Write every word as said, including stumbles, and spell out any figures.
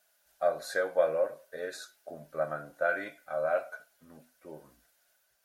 El seu valor és complementari a l'arc nocturn.